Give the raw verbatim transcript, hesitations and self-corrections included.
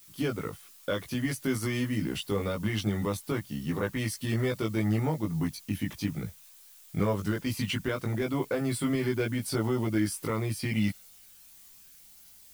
кедров, активисты заявили, что на Ближнем Востоке европейские методы не могут быть эффективны. Но в две тысячи пятом году они сумели добиться вывода из страны Сирии